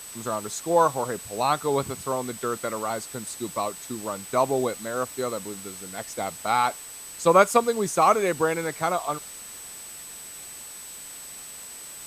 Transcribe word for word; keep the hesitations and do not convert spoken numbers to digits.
comes around to score. Jorge Polanco with a throw in the dirt that Arraez couldn't scoop out. Two-run double with Merrifield. I believe this is the next at bat. So that's something we saw today, Brandon, that kind of